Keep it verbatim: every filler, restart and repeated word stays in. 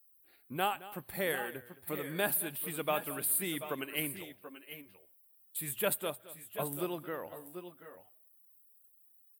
not prepared for the message she's about to receive from an angel. She's just a, a little girl.